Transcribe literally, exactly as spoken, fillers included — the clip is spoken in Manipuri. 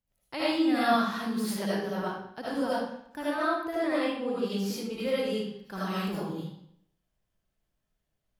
ꯑꯩꯅ ꯍꯟꯅꯨꯁꯜꯂꯛꯂꯕ ꯑꯗꯨꯒ ꯀꯅꯥꯝꯇꯅ ꯑꯩꯕꯨ ꯌꯦꯡꯁꯤꯟꯕꯤꯗ꯭ꯔꯗꯤ ꯀꯃꯥꯏ ꯇꯧꯅꯤ?